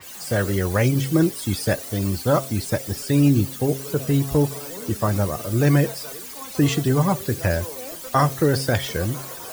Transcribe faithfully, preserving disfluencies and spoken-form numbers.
necessary arrangements. You set things up, you set the scene, you talk to people, you find out about the limits. So you should do aftercare. After a session,